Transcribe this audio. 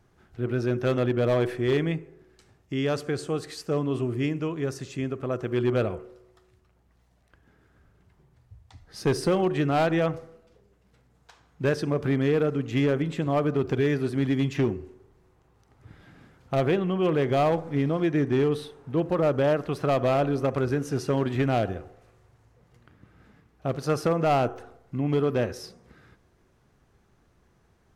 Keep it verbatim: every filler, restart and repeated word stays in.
representando a Liberal F M e as pessoas que estão nos ouvindo e assistindo pela T V Liberal. Sessão ordinária, décima primeira, do dia vinte e nove de três de dois mil e vinte e um. Havendo número legal, e em nome de Deus, dou por aberto os trabalhos da presente sessão ordinária. Apreciação da ata, número dez.